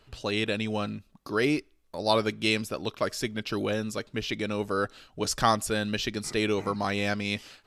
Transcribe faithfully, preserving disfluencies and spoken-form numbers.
played anyone great. A lot of the games that looked like signature wins, like Michigan over Wisconsin, Michigan State over Miami,